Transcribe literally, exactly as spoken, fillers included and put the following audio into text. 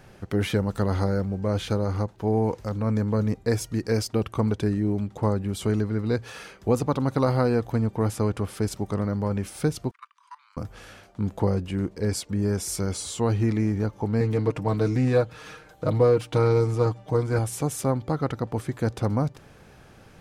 Peperushia makala haya mubashara hapo anwani ambayo ni s b s dot com dot a u mkwaju Swahili. Vile vile wazapata makala haya kwenye ukurasa wetu wa Facebook anwani ambayo ni facebook dot com mkwaju S B S Swahili. Yako mengi ambayo tumeandalia ambayo tutaanza kuanzia sasa mpaka tutakapofika tamati.